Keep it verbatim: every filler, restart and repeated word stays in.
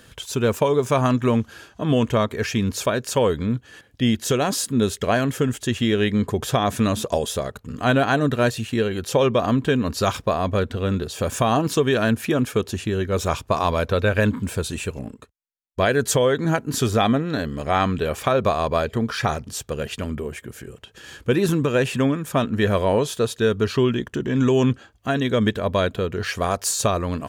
Zu der Folgeverhandlung am Montag erschienen zwei Zeugen, die zulasten des dreiundfünfzigjährigen Cuxhaveners aussagten. Eine einunddreißigjährige Zollbeamtin und Sachbearbeiterin des Verfahrens sowie ein vierundvierzigjähriger Sachbearbeiter der Rentenversicherung. Beide Zeugen hatten zusammen im Rahmen der Fallbearbeitung Schadensberechnungen durchgeführt. Bei diesen Berechnungen fanden wir heraus, dass der Beschuldigte den Lohn einiger Mitarbeiter durch Schwarzzahlungen